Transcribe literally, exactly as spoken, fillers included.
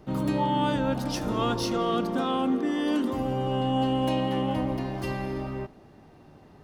Quiet churchyard down below.